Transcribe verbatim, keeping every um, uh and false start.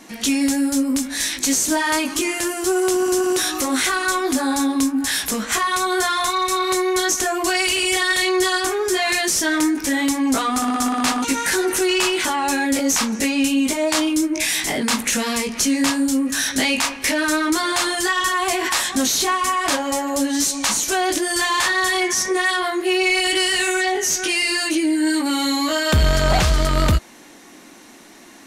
You, just like you. For how long, for how long must I wait? I know there's something wrong. Your concrete heart isn't beating, and I've tried to make it come alive. No shadows, just red lights. Now I'm here to rescue you.